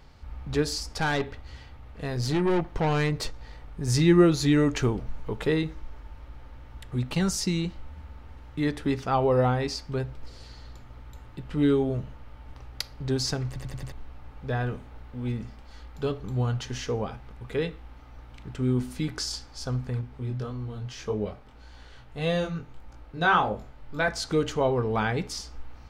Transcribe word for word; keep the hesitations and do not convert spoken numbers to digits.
just type uh, zero point zero zero two. Okay, we can see it with our eyes, but it will do something that we don't want to show up. Okay, it will fix something we don't want to show up. And now let's go to our lights